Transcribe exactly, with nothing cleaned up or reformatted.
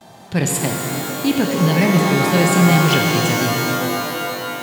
Prste. Ipak na vremenske uslove se ne može utjecati.